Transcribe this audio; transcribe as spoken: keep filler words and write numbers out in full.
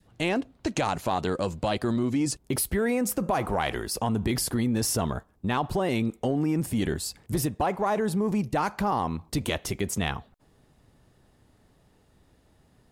And the godfather of biker movies. Experience The Bike Riders on the big screen this summer. Now playing only in theaters. Visit bike riders movie dot com to get tickets now.